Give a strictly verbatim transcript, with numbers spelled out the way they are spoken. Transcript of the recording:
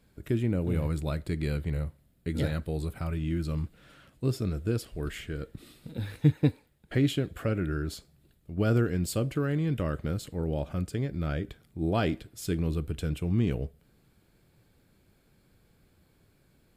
because, you know, we yeah. always like to give, you know, examples yeah. of how to use them. Listen to this horse shit. Patient predators, whether in subterranean darkness or while hunting at night, light signals a potential meal.